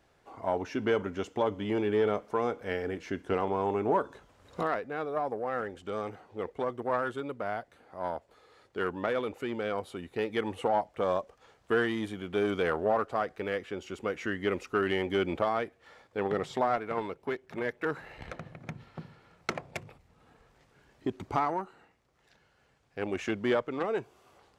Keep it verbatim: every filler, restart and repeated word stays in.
Uh, we should be able to just plug the unit in up front and it should come on and work. All right, now that all the wiring's done, I'm going to plug the wires in the back. Uh, they're male and female, so you can't get them swapped up. Very easy to do. They are watertight connections. Just make sure you get them screwed in good and tight. Then we're going to slide it on the quick connector. Hit the power, and we should be up and running.